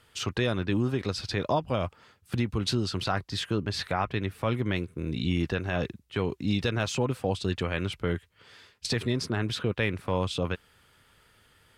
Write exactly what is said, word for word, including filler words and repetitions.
studerende. Det udvikler sig til et oprør, fordi politiet, som sagt, de skød med skarpt ind i folkemængden i den her, jo, i den her sorte forstad i Johannesburg. Steffen Jensen, han beskriver dagen for os, og